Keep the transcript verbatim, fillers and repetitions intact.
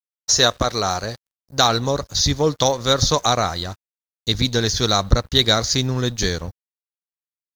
Se a parlare, Dalmor si voltò verso Araya e vide le sue labbra piegarsi in un leggero.